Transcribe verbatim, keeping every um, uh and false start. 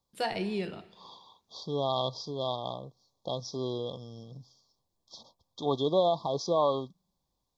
在意了。是啊，是啊，但是嗯，我觉得还是要